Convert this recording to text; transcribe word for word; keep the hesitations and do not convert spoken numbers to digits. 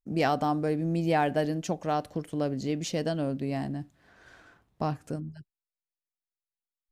Bir adam böyle bir milyarderin çok rahat kurtulabileceği bir şeyden öldü yani baktığında.